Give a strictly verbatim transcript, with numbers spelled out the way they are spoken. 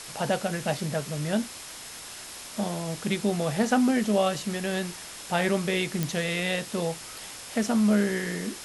바닷가를 가신다 그러면 어 그리고 뭐 해산물 좋아하시면은 바이론베이 근처에 또 해산물